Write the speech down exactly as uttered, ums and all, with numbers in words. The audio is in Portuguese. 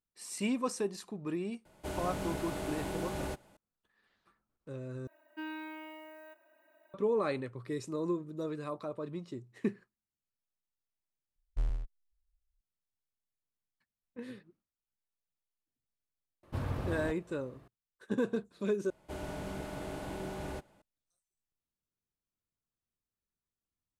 se você descobrir qual ator que o outro player quer botar. Pro online, né? Porque senão no- na vida real o cara pode mentir. É, então. Pois é.